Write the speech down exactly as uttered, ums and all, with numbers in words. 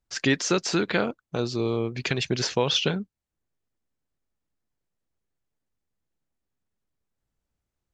Was geht's da circa? Also, wie kann ich mir das vorstellen?